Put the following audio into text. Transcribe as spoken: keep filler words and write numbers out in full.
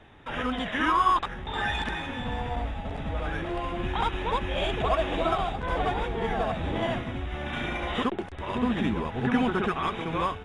そう、アドリルはポケモンたちのアクションが